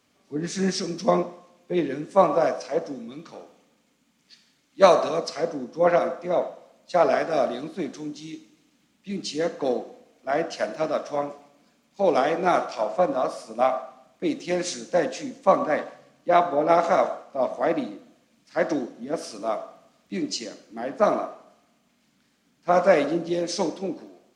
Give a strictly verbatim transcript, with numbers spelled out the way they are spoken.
浑身生疮，被人放在财主门口，要得财主桌上掉下来的零碎充饥，并且狗来舔他的疮。后来那讨饭的死了，被天使带去放在亚伯拉罕的怀里，财主也死了，并且埋葬了。他在阴间受痛苦，